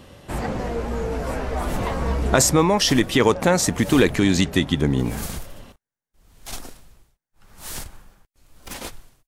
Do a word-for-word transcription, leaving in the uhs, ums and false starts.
À ce moment, chez les Pierrotins, c'est plutôt la curiosité qui domine.